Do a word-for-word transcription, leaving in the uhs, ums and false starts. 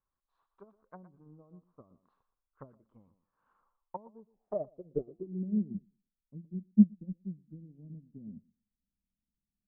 "Stuff and nonsense," cried the king. "All this talk about the moon! I wish you just had been one again."